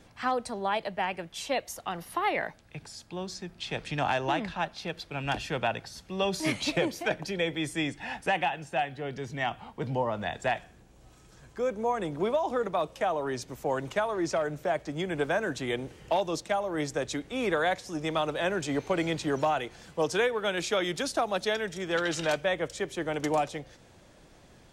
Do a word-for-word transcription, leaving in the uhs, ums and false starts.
How to light a bag of chips on fire. Explosive chips. You know, I like mm. hot chips, but I'm not sure about explosive chips. thirteen A B C's Zach Ottenstein joins us now with more on that. Zach. Good morning. We've all heard about calories before, and calories are, in fact, a unit of energy, and all those calories that you eat are actually the amount of energy you're putting into your body. Well, today we're going to show you just how much energy there is in that bag of chips you're going to be watching.